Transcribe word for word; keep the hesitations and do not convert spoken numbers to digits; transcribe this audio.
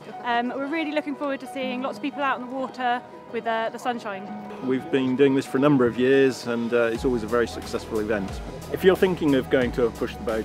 Um, we're really looking forward to seeing lots of people out on the water with uh, the sunshine. We've been doing this for a number of years and uh, it's always a very successful event. If you're thinking of going to a Push the Boat